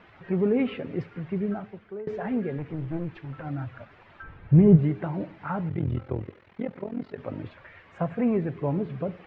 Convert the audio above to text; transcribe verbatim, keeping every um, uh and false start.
Tribulation, इस पृथ्वी में आपको क्लेश आएंगे, लेकिन मन छोटा ना कर। मैं जीता हूं, आप भी जीतोगे, ये प्रॉमिस है परमेश्वर। Suffering is a promise, but